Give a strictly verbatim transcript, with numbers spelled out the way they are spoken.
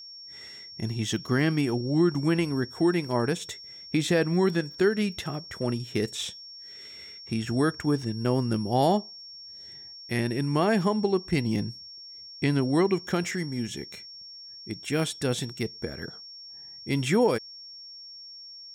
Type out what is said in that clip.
And he's a Grammy award-winning recording artist. He's had more than thirty top twenty hits. He's worked with and known them all. And in my humble opinion, in the world of country music, it just doesn't get better. Enjoy.